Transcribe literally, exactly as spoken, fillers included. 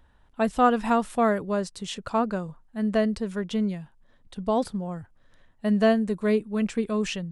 I thought of how far it was to Chicago, and then to Virginia, to Baltimore, and then the great wintry ocean,